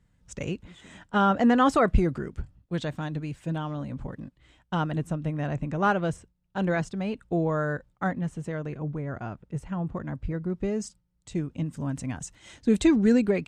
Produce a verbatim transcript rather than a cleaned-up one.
state. Um, and then also our peer group, which I find to be phenomenally important. Um, and it's something that I think a lot of us underestimate or aren't necessarily aware of, is how important our peer group is to influencing us. So we have two really great